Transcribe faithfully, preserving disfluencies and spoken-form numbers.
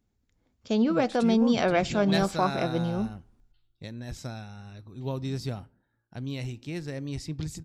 Can you recommend me a restaurant near Fourth Avenue? É nessa... Igual diz assim, ó. A minha riqueza é a minha simplicidade.